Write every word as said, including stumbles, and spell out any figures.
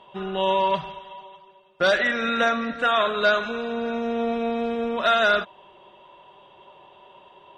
الله فإن لم تعلموا آباءهم